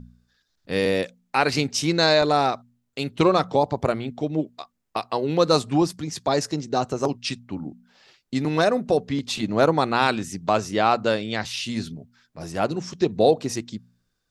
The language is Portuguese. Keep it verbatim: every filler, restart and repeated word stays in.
É, a Argentina, ela entrou na Copa, para mim, como a, a uma das duas principais candidatas ao título. E não era um palpite, não era uma análise baseada em achismo, baseada no futebol que essa equipe